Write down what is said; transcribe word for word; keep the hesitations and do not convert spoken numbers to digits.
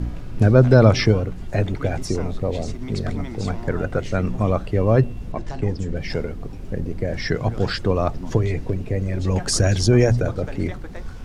Nevedd el, a sör edukációnak van ilyen akkor megkerülhetetlen alakja vagy. A kézműves sörök egyik első apostola, folyékony kenyér blog szerzője, tehát aki